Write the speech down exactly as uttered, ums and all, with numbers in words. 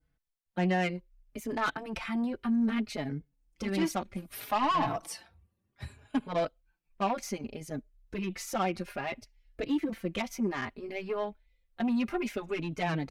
I know. Isn't that, I mean, can you imagine doing just something? Fart. Well, farting is a big side effect, but even forgetting that, you know, you're, I mean, you probably feel really down and